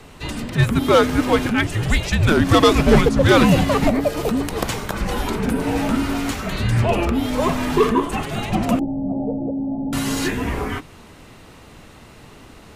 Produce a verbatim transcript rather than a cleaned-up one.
Here's the first, the boy can actually reach in there and grab out the ball into reality.